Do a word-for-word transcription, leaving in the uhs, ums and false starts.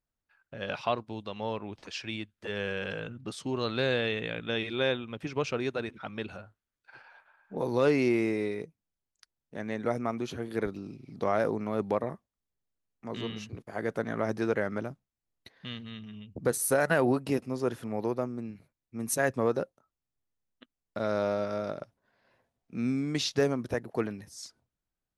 آه، حرب ودمار وتشريد آه، بصورة لا لا لا ما فيش بشر يقدر يتحملها. والله يعني الواحد ما عندوش حاجة غير الدعاء وان هو يتبرع. ما اظنش ان امم. في حاجة تانية الواحد يقدر يعملها. امم. بس انا وجهة نظري في الموضوع ده من من ساعة ما بدأ، آه مش دايما بتعجب كل الناس.